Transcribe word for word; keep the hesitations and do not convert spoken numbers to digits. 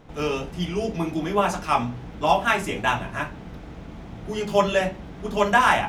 เออที่ลูกมึงกูไม่ว่าสักคำร้องไห้เสียงดังอ่ะฮะกูยังทนเลยกูทนได้อ่ะ